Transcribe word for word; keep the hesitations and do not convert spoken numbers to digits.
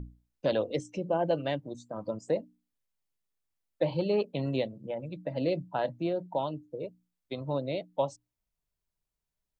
चलो इसके बाद अब मैं पूछता हूँ तुमसे। पहले इंडियन यानी कि पहले भारतीय कौन थे जिन्होंने